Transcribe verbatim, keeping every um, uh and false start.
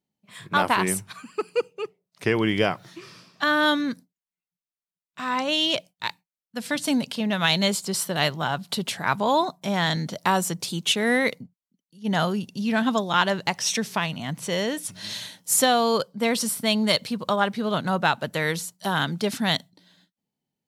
I'll Not pass. Okay, what do you got? Um, I, I the first thing that came to mind is just that I love to travel, and as a teacher, you know, you don't have a lot of extra finances. So there's this thing that people, a lot of people don't know about, but there's um, different